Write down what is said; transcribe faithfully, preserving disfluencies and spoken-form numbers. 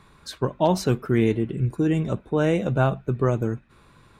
Books were also created, including a play about the brother.